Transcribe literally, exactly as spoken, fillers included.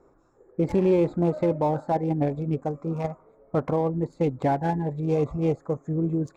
इसीलिए इसमें से बहुत सारी एनर्जी निकलती है। पेट्रोल में से ज़्यादा एनर्जी है, इसलिए इसको फ्यूल यूज़